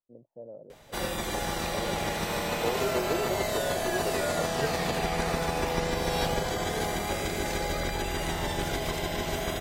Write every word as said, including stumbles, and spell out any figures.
من سنة ولا حاجة.